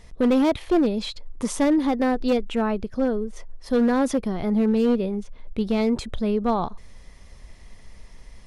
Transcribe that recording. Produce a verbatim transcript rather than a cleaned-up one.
When they had finished, the sun had not yet dried the clothes, so Nausicaa and her maidens began to play ball.